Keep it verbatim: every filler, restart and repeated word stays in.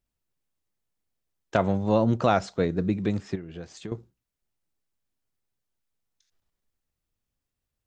Tá, vamos, um clássico aí, The Big Bang Theory, já assistiu?